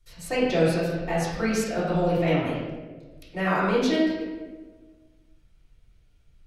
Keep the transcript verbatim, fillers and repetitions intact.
Saint Joseph as priest of the Holy Family. Now, I mentioned